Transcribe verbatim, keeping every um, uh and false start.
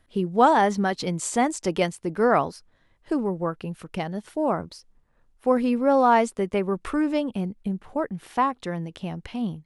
He was much incensed against the girls who were working for Kenneth Forbes, for he realized that they were proving an important factor in the campaign.